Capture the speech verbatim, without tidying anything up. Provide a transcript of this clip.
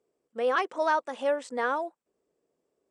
May I pull out the hairs now?